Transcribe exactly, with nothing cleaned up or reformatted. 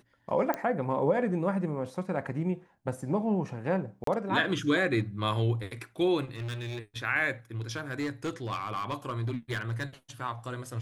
اقول لك حاجه، ما هو وارد ان واحد يبقى مش شاطر اكاديمي بس دماغه شغاله، وارد لا العكس. مش وارد، ما هو كون ان الاشاعات المتشابهه دي تطلع على عباقره من دول، يعني ما كانش في عبقري مثلا